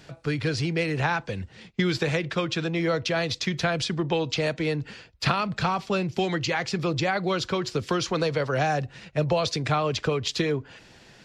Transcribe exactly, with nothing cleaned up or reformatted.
because he made it happen. He was the head coach of the New York Giants, two-time Super Bowl champion. Tom Coughlin, former Jacksonville Jaguars coach, the first one they've ever had, and Boston College coach, too.